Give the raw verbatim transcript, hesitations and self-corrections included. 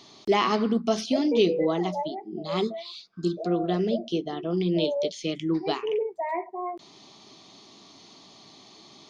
La agrupación llegó a la final del programa y quedaron en el tercer lugar.